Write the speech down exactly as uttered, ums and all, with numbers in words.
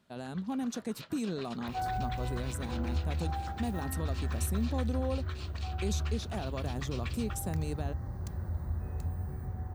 hanem csak egy pillanatnak az érzelme. Tehát, hogy meglátsz valakit a színpadról, és, és elvarázsol a kék szemével.